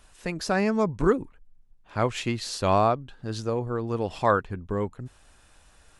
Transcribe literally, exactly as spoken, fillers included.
thinks I am a brute." How she sobbed, as though her little heart had broken.